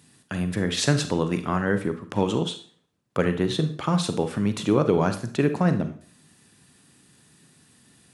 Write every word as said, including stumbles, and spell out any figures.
I am very sensible of the honor of your proposals, but it is impossible for me to do otherwise than to decline them.